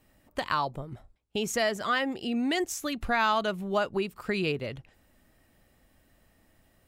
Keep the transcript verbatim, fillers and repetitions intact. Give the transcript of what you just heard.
the album. He says, I'm immensely proud of what we've created.